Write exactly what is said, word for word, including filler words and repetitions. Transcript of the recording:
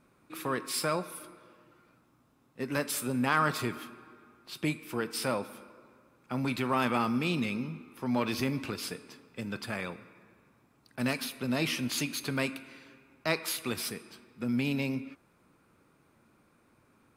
for itself. It lets the narrative speak for itself, and we derive our meaning from what is implicit in the tale. An explanation seeks to make explicit the meaning